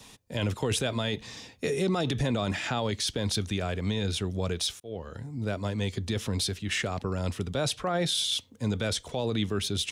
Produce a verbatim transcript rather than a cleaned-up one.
And of course, that might, it might depend on how expensive the item is or what it's for. That might make a difference if you shop around for the best price and the best quality versus